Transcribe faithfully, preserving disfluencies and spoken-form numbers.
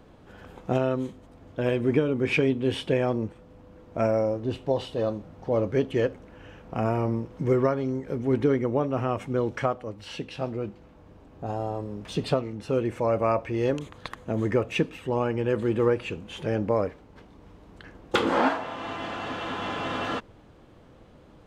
Um, and we're going to machine this down, uh, this boss down quite a bit yet. Um, we're running, we're doing a one and a half mil cut on six hundred, um, six hundred thirty-five R P M, and we've got chips flying in every direction. Stand by.